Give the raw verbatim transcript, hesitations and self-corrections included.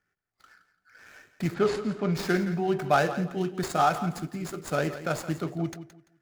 Die Fürsten von Schönburg-Waldenburg besaßen zu dieser Zeit das Rittergut